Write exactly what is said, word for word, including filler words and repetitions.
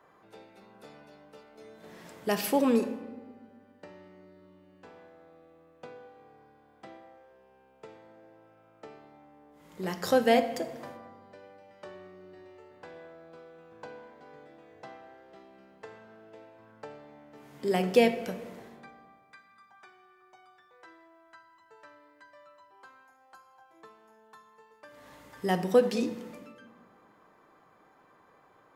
La fourmi. La crevette. La guêpe. La brebis.